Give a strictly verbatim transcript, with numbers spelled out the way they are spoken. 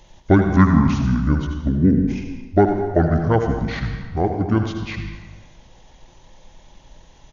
Fight vigorously against the wolves, but on behalf of the sheep, not against the sheep.